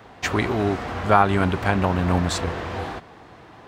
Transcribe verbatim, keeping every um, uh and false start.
which we all value and depend on enormously.